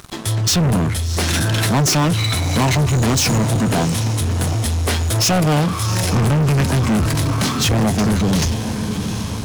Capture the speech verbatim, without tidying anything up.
Timur, vingt-cinq, l'argent qui bosse sur le coup de banque. cent vingt, le nombre de mes comptes sur la fin de journée.